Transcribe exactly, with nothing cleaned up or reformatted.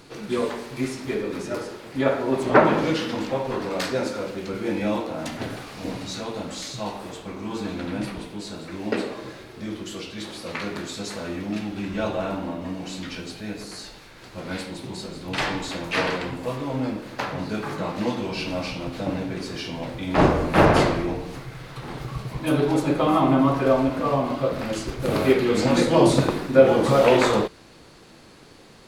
Jo visi piedalīsies. Jā, lūdzu, man ir priekšlikums papildināt dienas kārtību ar vienu jautājumu. Un tas jautājums sāktos par grozījumiem Ventspils pilsētas domas divi tūkstoši trīspadsmitā gada divdesmit sestā jūlijā lēmumā numur simt četrdesmit pieci par Ventspils pilsētas domas komisijām un padomiem un deputātu nodrošināšanā tam nepieciešamo informāciju. Jā, bet mums nekā nav, ne materiāli, nekā, nekā mēs iekļūsim. Darbu kārtību.